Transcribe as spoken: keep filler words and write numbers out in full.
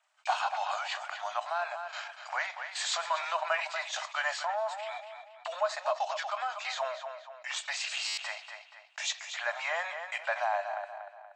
Par rapport à eux, je suis complètement normal. Vous voyez, c'est seulement une normalité, une reconnaissance qui, pour moi, c'est pas hors du commun qu'ils ont une spécificité, puisque la mienne est banale.